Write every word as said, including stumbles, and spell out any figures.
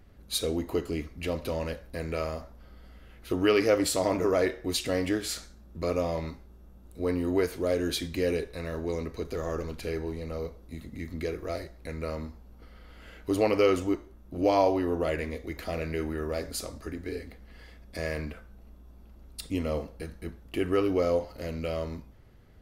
So we quickly jumped on it, and uh, it's a really heavy song to write with strangers, but um, when you're with writers who get it and are willing to put their heart on the table, you know, you, you can get it right. And um, it was one of those, we, while we were writing it, we kind of knew we were writing something pretty big. And, you know, it, it did really well. And um,